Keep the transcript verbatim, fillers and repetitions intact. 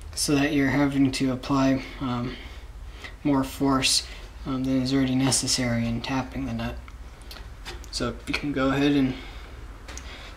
so that you're having to apply um, more force um, than is already necessary in tapping the nut. So you can go ahead and